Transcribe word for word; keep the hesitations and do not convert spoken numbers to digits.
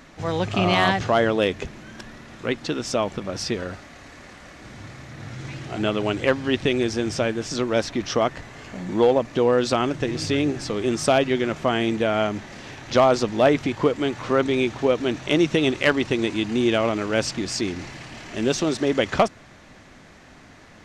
We're looking uh, at Prior Lake, right to the south of us here. Another one. Everything is inside. This is a rescue truck. Okay. Roll-up doors on it that you're seeing. So inside you're going to find um, Jaws of Life equipment, cribbing equipment, anything and everything that you'd need out on a rescue scene. And this one's made by custom.